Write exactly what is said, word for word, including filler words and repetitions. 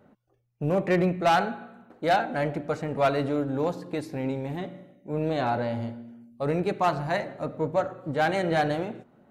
no trading plan या नब्बे percent वाले जो लॉस के श्रेणी में हैं उनमें आ रहे हैं और इनके पास है और प्रॉपर जाने अनजाने में